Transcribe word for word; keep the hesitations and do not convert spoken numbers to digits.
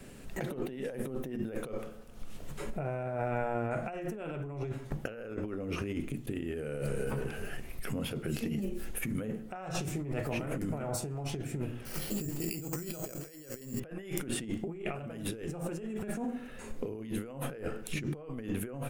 À côté, à côté de la C O P. Euh, elle était à la boulangerie. À la boulangerie qui était, euh, comment s'appelle-t-il ? Fumé. Ah, chez Fumé, d'accord. Chez Fumé. Ouais, anciennement chez Fumé. Et donc lui, il en... après, il y avait une panique aussi. Oui, alors, ils en faisaient des préfaux ? Oh, il devait en faire. Je ne sais pas, mais il devait en faire.